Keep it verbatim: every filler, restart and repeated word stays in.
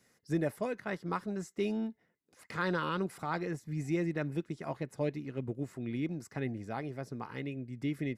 sind erfolgreich, machen das Ding. Keine Ahnung, Frage ist, wie sehr sie dann wirklich auch jetzt heute ihre Berufung leben. Das kann ich nicht sagen. Ich weiß nur bei einigen, die definitiv